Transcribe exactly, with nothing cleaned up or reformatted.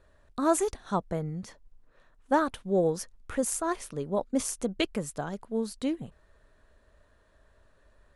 As it happened, that was precisely what Mister Bickersdyke was doing.